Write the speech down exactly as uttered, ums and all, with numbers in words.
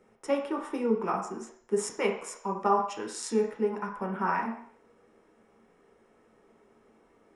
Take your field glasses. The specks are vultures circling up on high.